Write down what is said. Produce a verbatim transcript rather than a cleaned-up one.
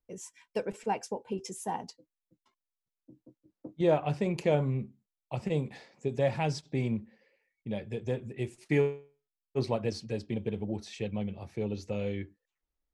that reflects what Peter said? Yeah, I think um, I think that there has been, you know, that, that it feels like there's there's been a bit of a watershed moment. I feel as though